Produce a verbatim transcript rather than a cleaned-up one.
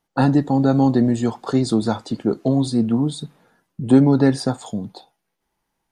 Indépendamment des mesures prises aux articles onze et douze, deux modèles s'affrontent.